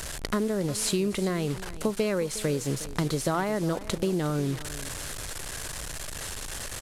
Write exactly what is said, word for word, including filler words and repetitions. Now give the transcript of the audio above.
under an assumed name for various reasons and desire not to be known.